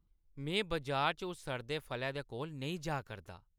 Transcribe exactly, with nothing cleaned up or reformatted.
में बजारै च उस सड़दे फलै दे कोल नेईं जा करदा।